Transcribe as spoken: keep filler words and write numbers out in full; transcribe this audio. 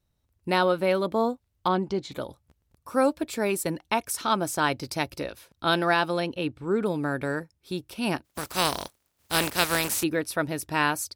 Now available on digital. Crowe portrays an ex-homicide detective, unraveling a brutal murder he can't recall. Uncovering secrets from his past,